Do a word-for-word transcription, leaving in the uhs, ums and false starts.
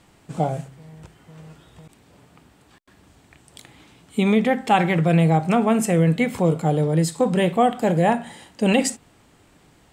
का है। Immediate target बनेगा अपना वन सेवेंटी फोर का लेवल, इसको ब्रेकआउट कर गया तो नेक्स्ट